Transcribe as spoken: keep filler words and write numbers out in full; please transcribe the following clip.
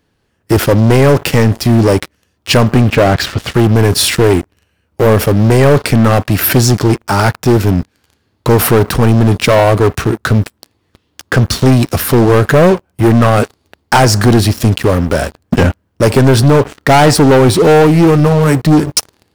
If a male can't do like jumping jacks for three minutes straight, or if a male cannot be physically active and go for a twenty minute jog or per, com, complete a full workout, you're not as good as you think you are in bed. Yeah. Like, and there's no, guys will always, oh, you don't know what I do.